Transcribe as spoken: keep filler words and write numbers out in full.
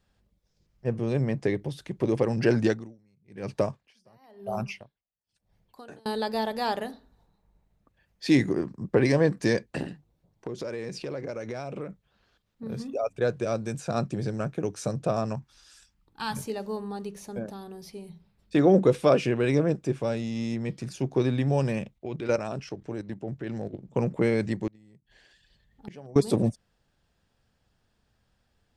Mi è venuto in mente che pos che potevo fare un gel di agrumi, in realtà. Ci sta anche in Bello. Francia. Con eh, la gara gar? Sì, co- praticamente puoi usare sia la Caragar, eh, Mhm. sia altri ad- addensanti, mi sembra anche l'Oxantano. Ah sì, la gomma di Eh, Xantano, sì. Sì, comunque è facile, praticamente fai, metti il succo del limone o dell'arancio oppure di pompelmo, qualunque tipo di... Diciamo, questo Agrume. funziona